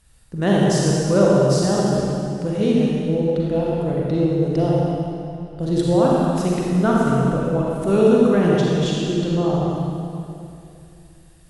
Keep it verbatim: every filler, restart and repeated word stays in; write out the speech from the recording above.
The man slept well and soundly, for he had walked about a great deal in the day, but his wife could think of nothing but what further grandeur she could demand.